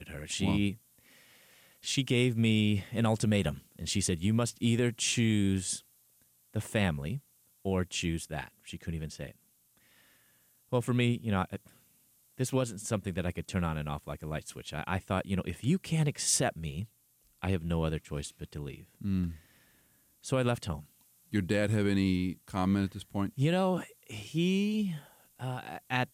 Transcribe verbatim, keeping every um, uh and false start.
her. She wow. she gave me an ultimatum, and she said, you must either choose the family or choose that. She couldn't even say it. Well, for me, you know, I, this wasn't something that I could turn on and off like a light switch. I, I thought, you know, if you can't accept me, I have no other choice but to leave. Mm. So I left home. Your dad have any comment at this point? You know, he, uh, at